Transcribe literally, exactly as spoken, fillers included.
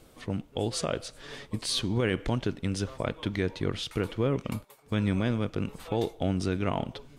from all sides. It's very important in the fight to get your spread weapon when your main weapon fall on the ground.